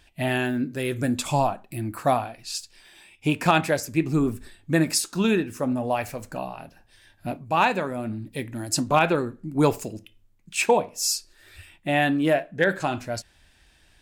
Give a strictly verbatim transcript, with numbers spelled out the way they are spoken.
and they have been taught in Christ. He contrasts the people who have been excluded from the life of God uh, by their own ignorance and by their willful choice. And yet their contrast,